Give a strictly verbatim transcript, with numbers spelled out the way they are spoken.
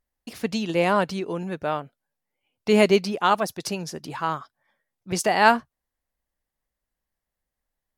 Ikke fordi lærere de er onde ved børn. Det her det er de arbejdsbetingelser, de har. Hvis der er